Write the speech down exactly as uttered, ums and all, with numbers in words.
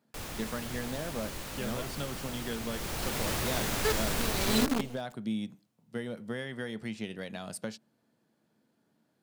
different here and there, but yeah, you know, let us know which one you guys like so far. Yeah, uh, feedback would be very, very, very appreciated right now, especially.